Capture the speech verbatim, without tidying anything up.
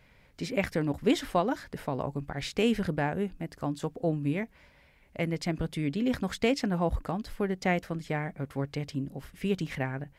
Het is echter nog wisselvallig. Er vallen ook een paar stevige buien met kans op onweer. En de temperatuur die ligt nog steeds aan de hoge kant voor de tijd van het jaar. Het wordt dertien of veertien graden.